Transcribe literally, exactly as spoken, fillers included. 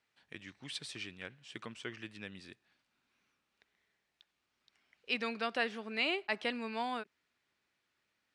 Et du coup, ça c'est génial. C'est comme ça que je l'ai dynamisé. Et donc dans ta journée, à quel moment